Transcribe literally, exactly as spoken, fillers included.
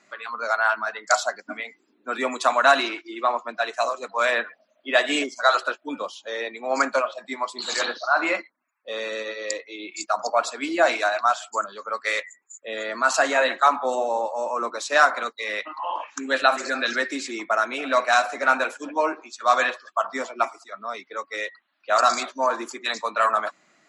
veníamos de ganar al Madrid en casa, que también nos dio mucha moral y, y íbamos mentalizados de poder ir allí y sacar los tres puntos. Eh, en ningún momento nos sentimos inferiores a nadie eh, y, y tampoco al Sevilla, y además, bueno, yo creo que eh, más allá del campo o, o lo que sea, creo que es la afición del Betis, y para mí lo que hace grande el fútbol y se va a ver estos partidos es la afición, ¿no? Y creo que, que ahora mismo es difícil encontrar una mejor.